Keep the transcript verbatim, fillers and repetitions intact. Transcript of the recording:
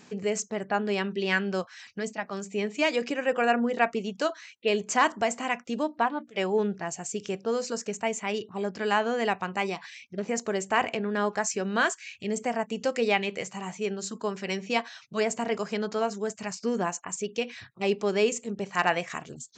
despertando y ampliando nuestra conciencia, yo quiero recordar muy rapidito que el chat va a estar activo para preguntas, así que todos los que estáis ahí al otro lado de la pantalla, gracias por estar en una ocasión más. En este ratito que Janet estará haciendo su conferencia, voy a estar recogiendo todas vuestras dudas, así que ahí podéis empezar a dejarlas.